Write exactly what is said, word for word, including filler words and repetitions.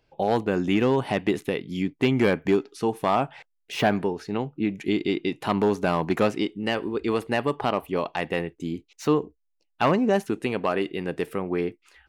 all the little habits that you think you have built so far shambles, you know, it it, it tumbles down because it never it was never part of your identity. So I want you guys to think about it in a different way.